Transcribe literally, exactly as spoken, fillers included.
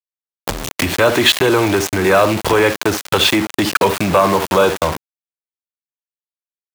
Die Fertigstellung des Milliardenprojektes verschiebt sich offenbar noch weiter.